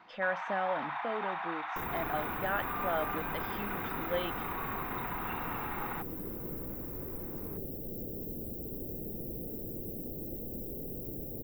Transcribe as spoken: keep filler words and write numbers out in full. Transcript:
carousel and photo booths and a yacht club with a huge lake.